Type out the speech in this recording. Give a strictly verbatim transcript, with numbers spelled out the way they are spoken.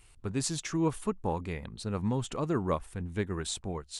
But this is true of football games and of most other rough and vigorous sports.